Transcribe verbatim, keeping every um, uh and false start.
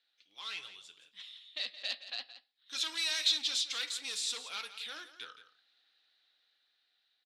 Line, Elizabeth. Because her reaction just strikes me as so out of character.